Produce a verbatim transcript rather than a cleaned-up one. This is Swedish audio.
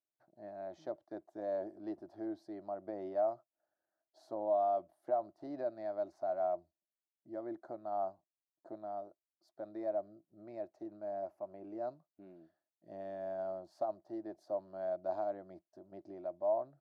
Eh, köpt ett eh, litet hus i Marbella. Så uh, framtiden är väl så här, uh, jag vill kunna, kunna spendera mer tid med familjen. Mm. Eh, samtidigt som eh, det här är mitt, mitt lilla barn.